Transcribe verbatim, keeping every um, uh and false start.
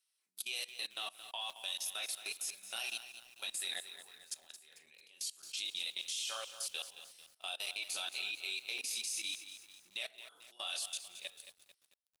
get enough offense. Nice way tonight, Wednesday night, Wednesday against Virginia in Charlottesville. Uh, that game's on A C C Network Plus.